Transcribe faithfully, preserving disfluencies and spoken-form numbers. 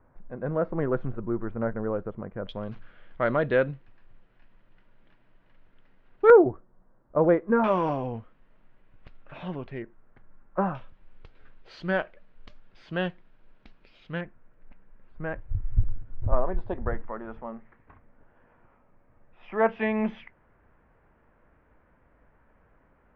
And unless somebody listens to the bloopers, they're not going to realize that's my cat's line. Alright, am I dead? Woo! Oh, wait, no! Holotape. Ah! Smack! Smack! Smack! Smack! Uh, let me just take a break before I do this one. Stretching...